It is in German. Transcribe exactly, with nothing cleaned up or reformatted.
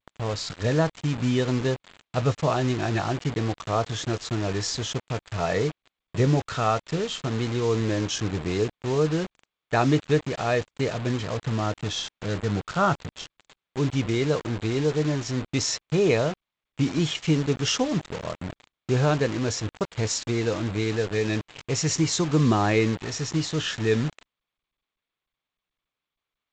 relativierende, aber vor allen Dingen eine antidemokratisch-nationalistische Partei, demokratisch von Millionen Menschen gewählt wurde. Damit wird die AfD aber nicht automatisch äh, demokratisch. Und die Wähler und Wählerinnen sind bisher, wie ich finde, geschont worden. Wir hören dann immer, es sind Protestwähler und Wählerinnen, es ist nicht so gemeint, es ist nicht so schlimm.